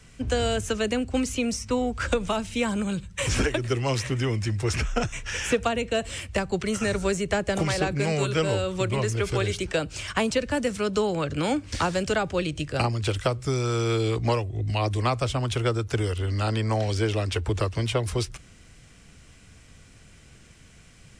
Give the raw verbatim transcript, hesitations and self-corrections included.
Să vedem cum simți tu că va fi anul. Stai că dărmau studiul în timpul ăsta. Se pare că te-a cuprins nervozitatea cum numai să... la gândul nu, că vorbim Doamne despre ferește. Politică. Ai încercat de vreo două ori, nu? Aventura politică. Am încercat, mă rog, m-a adunat așa, am încercat de trei ori. În anii nouăzeci, la început, atunci am fost